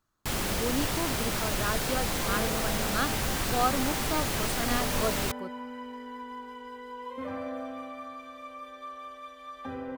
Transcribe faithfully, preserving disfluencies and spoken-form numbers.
उनीको गृह राज्य झारखण्डमा करमुक्त घोषणा गरिएको